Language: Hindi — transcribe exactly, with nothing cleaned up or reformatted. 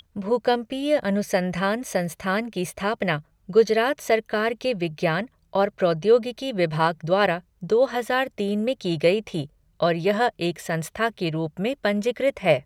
भूकंपीय अनुसंधान संस्थान की स्थापना गुजरात सरकार के विज्ञान और प्रौद्योगिकी विभाग द्वारा दो हजार तीन में की गई थी और यह एक संस्था के रूप में पंजीकृत है।